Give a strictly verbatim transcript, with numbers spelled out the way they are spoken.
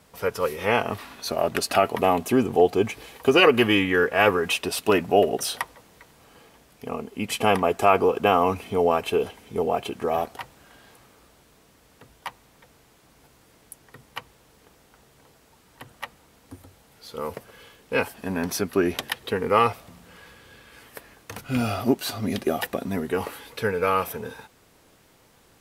if that's all you have. So I'll just toggle down through the voltage, because that'll give you your average displayed volts. You know, and each time I toggle it down, you'll watch it. You'll watch it drop. So, yeah, and then simply turn it off. Uh, oops, let me get the off button. There we go. Turn it off, and it